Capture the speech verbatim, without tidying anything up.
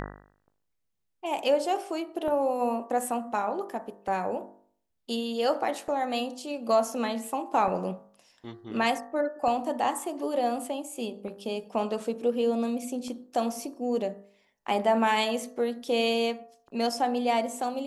É, eu já fui para São Paulo, capital, e eu particularmente gosto mais de São Paulo, Uhum. mas por conta da segurança em si, porque quando eu fui para o Rio eu não me senti tão segura, ainda mais porque meus familiares são